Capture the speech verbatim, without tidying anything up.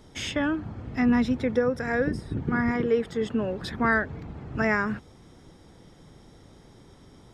En hij ziet er dood uit, maar hij leeft dus nog. Zeg maar, nou ja.